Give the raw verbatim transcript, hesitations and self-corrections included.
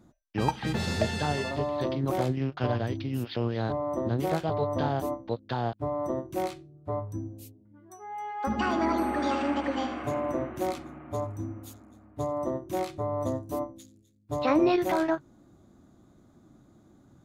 両親、絶対鉄石の残留から来季優勝や。涙がボッター、ボッター。ボッター今はゆっくり休んでくれ。チャンネル登録。